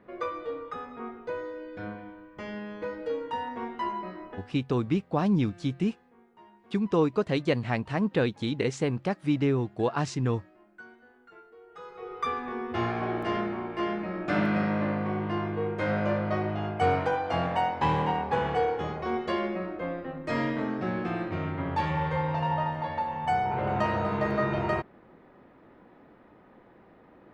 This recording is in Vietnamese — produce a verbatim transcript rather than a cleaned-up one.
Khi tôi biết quá nhiều chi tiết, chúng tôi có thể dành hàng tháng trời chỉ để xem các video của Arsenal.